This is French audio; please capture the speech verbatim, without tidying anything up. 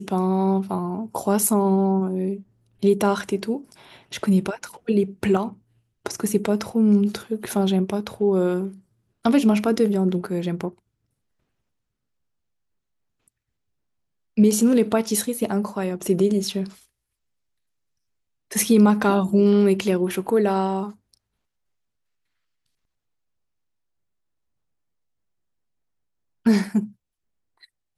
pain, enfin, croissants, euh, les tartes et tout. Je connais pas trop les plats parce que c'est pas trop mon truc. Enfin, j'aime pas trop. euh, En fait, je mange pas de viande donc euh, j'aime pas. Mais sinon, les pâtisseries, c'est incroyable, c'est délicieux. Tout ce qui est macarons, éclairs au chocolat.